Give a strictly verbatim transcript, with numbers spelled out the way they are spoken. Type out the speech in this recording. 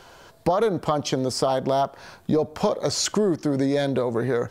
button punch in the side lap, you'll put a screw through the end over here.